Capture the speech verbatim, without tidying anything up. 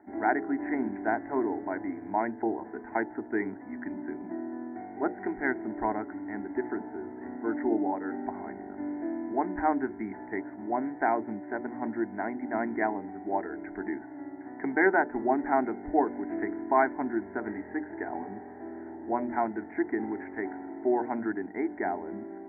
Radically change that total by being mindful of the types of things you consume. Let's compare some products and the differences in virtual water behind them. One pound of beef takes one thousand seven hundred ninety-nine gallons of water to produce. Compare that to one pound of pork, which takes five hundred seventy-six gallons, one pound of chicken, which takes four hundred eight gallons,